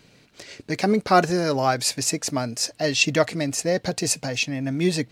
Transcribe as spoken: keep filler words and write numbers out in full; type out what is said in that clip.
becoming part of their lives for six months as she documents their participation in a music